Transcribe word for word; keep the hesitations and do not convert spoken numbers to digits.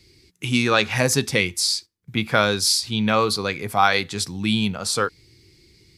he like hesitates because he knows that like if I just lean a certain